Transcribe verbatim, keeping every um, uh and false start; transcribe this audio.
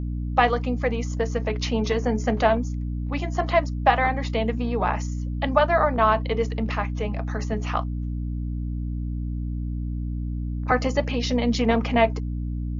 By looking for these specific changes and symptoms, we can sometimes better understand a V U S and whether or not it is impacting a person's health. Participation in Genome Connect